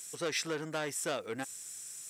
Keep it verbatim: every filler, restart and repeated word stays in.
aşılarında ise önemli